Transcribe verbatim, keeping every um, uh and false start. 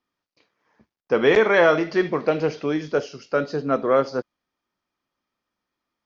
També realitza importants estudis de substàncies naturals de sintesi.